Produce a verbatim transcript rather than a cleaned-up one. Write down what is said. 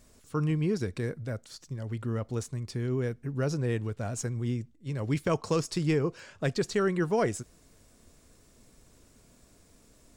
for new music it, that's, you know, we grew up listening to. It, it resonated with us, and we, you know, we felt close to you, like just hearing your voice.